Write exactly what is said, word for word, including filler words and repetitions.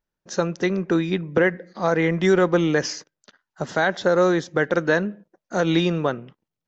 Something to eat bread or endurable less. A fat sorrow is better than a lean one.